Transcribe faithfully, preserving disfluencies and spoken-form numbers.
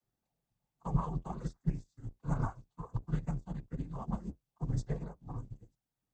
Ama autore scrisse, tra l'altro, alcune canzoni per i Nomadi, come Stay Up Monday.